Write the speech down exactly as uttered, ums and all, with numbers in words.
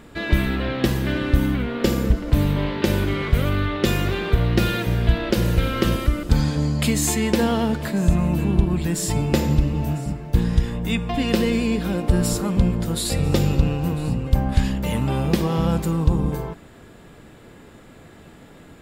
කිසිදාක නොවූ ලෙසින් ඉපිලෙයි හද සන්තොසින් එනවාදෝ